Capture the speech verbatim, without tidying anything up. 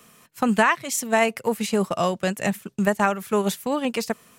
Vandaag is de wijk officieel geopend en wethouder Floris Voorink is daar